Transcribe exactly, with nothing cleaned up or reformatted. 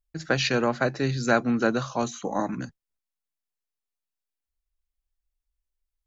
و شرافتش زبون زده خاص و عامه.